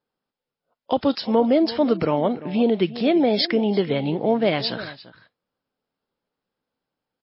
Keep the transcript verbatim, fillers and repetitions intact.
Op het moment van de brân wiene der gjin minsken yn de wenning oanwêzich.